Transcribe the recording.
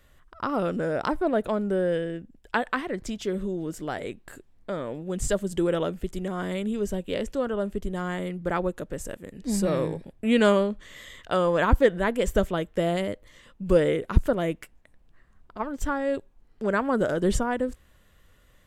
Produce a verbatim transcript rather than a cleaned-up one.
I don't know. I feel like on the, I, I had a teacher who was like, um, when stuff was due at eleven fifty-nine, he was like, yeah, it's due at eleven fifty-nine, but I wake up at seven. Mm-hmm. So, you know, um, and I feel that I get stuff like that, but I feel like I'm the type, when I'm on the other side of